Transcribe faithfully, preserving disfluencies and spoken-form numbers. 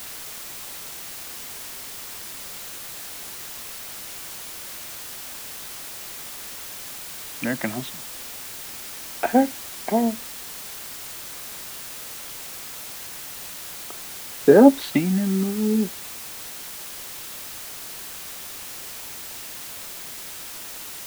American Hustle. Uh, uh. Yeah, I've seen him move.